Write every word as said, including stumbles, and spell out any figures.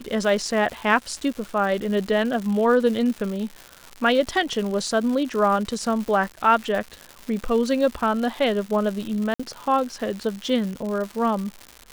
As I sat half stupefied in a den of more than infamy, my attention was suddenly drawn to some black object, reposing upon the head of one of the immense hogsheads of gin or of rum.